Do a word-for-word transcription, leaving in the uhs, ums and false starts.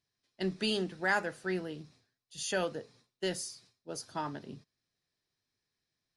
and beamed rather freely, to show that this was comedy.